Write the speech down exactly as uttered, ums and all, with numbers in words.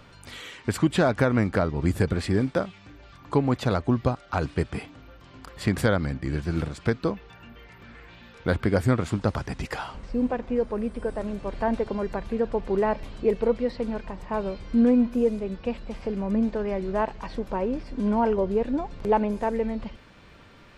Escucha a Carmen Calvo, vicepresidenta, cómo echa la culpa al P P. Sinceramente y desde el respeto, la explicación resulta patética. Si un partido político tan importante como el Partido Popular y el propio señor Casado no entienden que este es el momento de ayudar a su país, no al gobierno, lamentablemente...